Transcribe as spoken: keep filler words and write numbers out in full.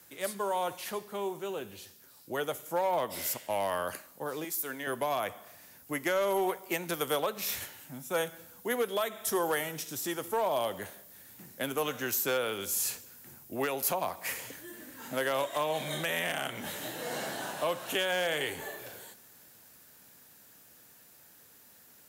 The Emberaw Choco Village, where the frogs are, or at least they're nearby. We go into the village and say, we would like to arrange to see the frog. And the villager says, we'll talk. And I go, oh man, okay.